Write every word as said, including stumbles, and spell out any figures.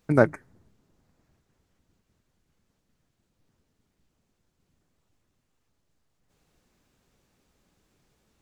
عندك.